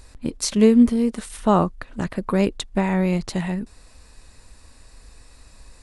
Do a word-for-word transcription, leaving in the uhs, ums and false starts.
It loomed through the fog like a great barrier to hope.